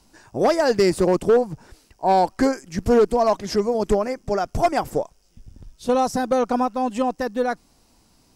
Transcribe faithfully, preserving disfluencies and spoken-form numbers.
Royal Day se retrouve en queue du peloton alors que les chevaux vont tourner pour la première fois. Cela symbole comme attendu en tête de la